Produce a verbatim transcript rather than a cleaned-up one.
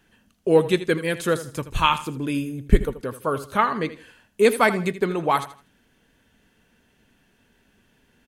or get them interested to possibly pick up their first comic if I can get them to watch